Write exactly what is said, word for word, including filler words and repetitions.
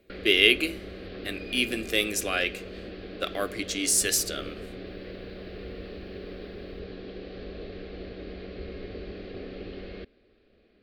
big, and even things like the R P G system.